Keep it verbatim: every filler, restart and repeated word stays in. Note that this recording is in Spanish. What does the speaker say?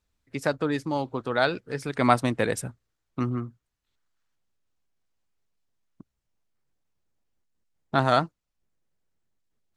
Quizá turismo cultural es el que más me interesa. Ujú. Ajá.